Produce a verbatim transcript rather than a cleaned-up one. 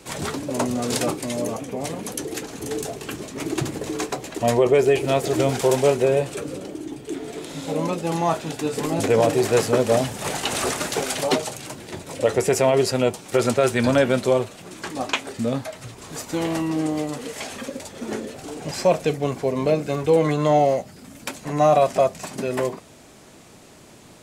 Nominalizat în ora actuală. Mai vorbesc de aici dumneavoastră de un porumbel de... Un porumbel de Matis de Smet. De Matis de Smet, da. Dacă sunteți amabil să ne prezentați din mână, eventual. Da. Da? Este un, un foarte bun porumbel. Din două mii nouă n-a ratat deloc